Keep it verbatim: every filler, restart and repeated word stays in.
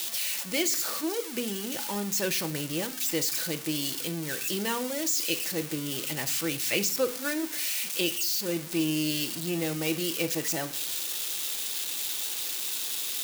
This could be on social media. This could be in your email list. It could be in a free Facebook group. It could be, you know, maybe if it's a